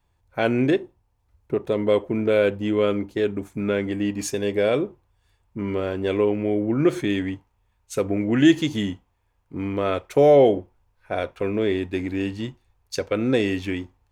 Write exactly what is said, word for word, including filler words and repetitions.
hande to Tambacounda diwan keddo funnaange leydi Sénégal ma nyalomo wulno feewi sabu ngulekiki ma tow ha tolno e degreji capannayi e joyi